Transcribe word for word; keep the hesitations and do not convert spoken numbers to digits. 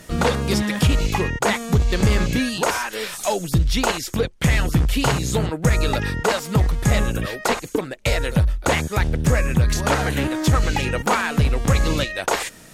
Look, it's the Kid Crook back with them M Bs, O's and G's, flip pounds and keys on the regular. There's no competitor. Take it from the editor, back like the predator, exterminator, terminator, violator, regulator.